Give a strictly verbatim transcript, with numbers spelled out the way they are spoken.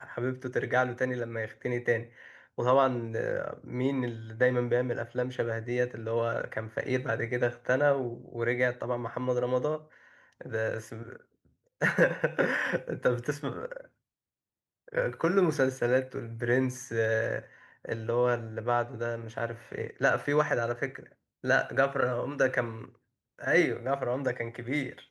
حبيبته ترجع له تاني لمّا يغتني تاني. وطبعًا مين اللي دايمًا بيعمل أفلام شبه ديّة، اللي هو كان فقير بعد كده اغتنى و ورجع، طبعًا محمد رمضان. ده اسم أنت بتسم آآ كل مسلسلاته، البرنس، آه، اللي هو اللي بعده ده مش عارف إيه، لأ في واحد على فكرة، لأ جعفر العمدة كان، أيوه جعفر العمدة كان كبير.